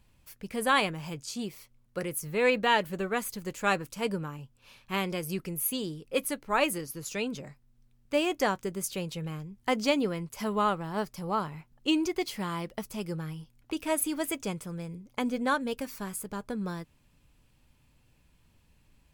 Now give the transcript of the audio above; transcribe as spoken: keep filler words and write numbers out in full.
because I am a head chief, but it's very bad for the rest of the tribe of Tegumai, and as you can see, it surprises the stranger." They adopted the stranger man, a genuine Tawara of Tawar, into the tribe of Tegumai, because he was a gentleman and did not make a fuss about the mud.